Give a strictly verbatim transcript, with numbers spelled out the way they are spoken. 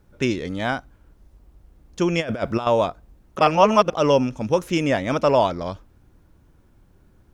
ติอย่างเงี้ยจูเนียร์แบบเราอ่ะการง้องอนกับอารมณ์ของพวกซีเนียร์อย่างเงี้ยมาตลอดเหรอ